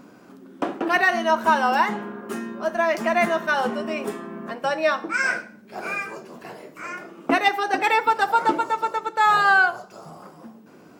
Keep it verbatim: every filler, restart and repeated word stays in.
Cara de enojado, ¿ves? Otra vez, cara de enojado, Tuti. Antonio. Cara de foto, cara de foto. Cara de foto, cara de foto, foto, foto, foto, foto.